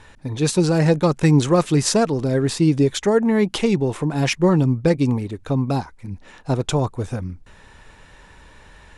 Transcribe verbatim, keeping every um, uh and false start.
and just as I had got things roughly settled, I received the extraordinary cable from Ashburnham begging me to come back and have a talk with him.